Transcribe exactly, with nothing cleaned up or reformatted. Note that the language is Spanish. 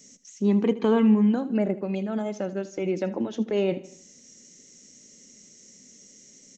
siempre todo el mundo me recomienda una de esas dos series. Son como súper